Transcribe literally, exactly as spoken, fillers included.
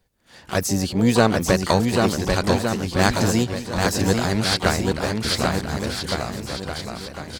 Als sie sich mühsam im Bett aufgerichtet hatte, merkte sie, dass sie mit einem Stein mit einem Stein eingeschlafen hatte.